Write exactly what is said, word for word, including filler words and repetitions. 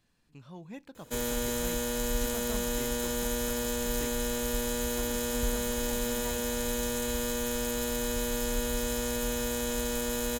Hầu hết các cặp vợ chồng hiện nay chưa quan tâm đến công tác chăm sóc sinh.